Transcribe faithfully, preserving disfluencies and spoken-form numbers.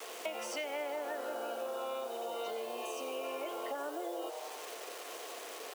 Exhale.